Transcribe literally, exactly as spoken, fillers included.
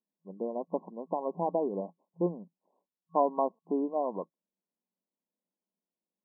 เหมือนเดิมแล้วแต่ผมยังจำรสชาติได้อยู่เลยซึ่งพอมาซื้อมาแบบ